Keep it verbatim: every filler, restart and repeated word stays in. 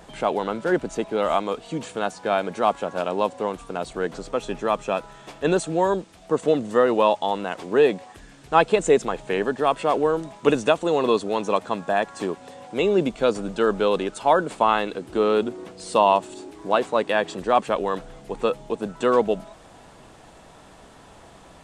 shot worm. I'm very particular. I'm a huge finesse guy. I'm a drop shot head. I love throwing finesse rigs, especially drop shot. And this worm performed very well on that rig. Now, I can't say it's my favorite drop shot worm, but it's definitely one of those ones that I'll come back to, mainly because of the durability. It's hard to find a good, soft, lifelike action drop shot worm with a with a durable